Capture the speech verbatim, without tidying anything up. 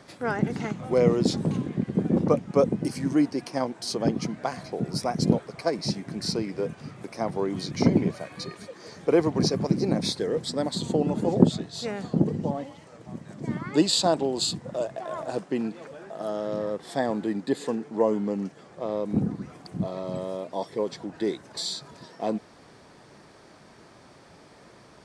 Right, okay. Whereas, but but if you read the accounts of ancient battles, that's not the case. You can see that the cavalry was extremely effective. But everybody said, well, they didn't have stirrups, so they must have fallen off the horses. Yeah. But by, these saddles uh, have been uh, found in different Roman um, uh, archaeological digs, and